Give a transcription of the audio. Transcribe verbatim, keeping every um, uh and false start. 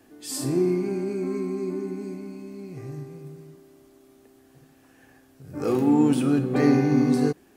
See, those were days that